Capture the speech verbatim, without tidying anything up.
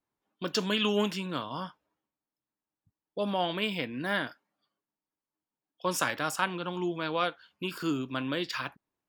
มันจะไม่รู้จริงเหรอว่ามองไม่เห็นน่ะคนสายตาสั้นก็ต้องรู้ไหมว่านี่คือมันไม่ชัด